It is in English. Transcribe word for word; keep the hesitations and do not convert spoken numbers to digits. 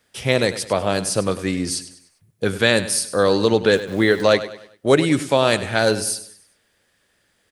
mechanics behind some of these events are a little bit weird. Like, what do you find has